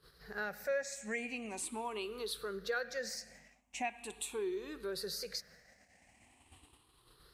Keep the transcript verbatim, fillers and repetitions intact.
Our first reading this morning is from Judges chapter two, verses six.